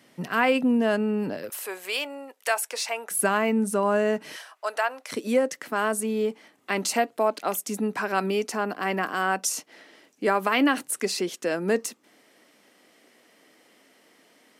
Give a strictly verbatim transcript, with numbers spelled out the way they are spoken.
eigenen, für wen das Geschenk sein soll. Und dann kreiert quasi ein Chatbot aus diesen Parametern eine Art ja, Weihnachtsgeschichte mit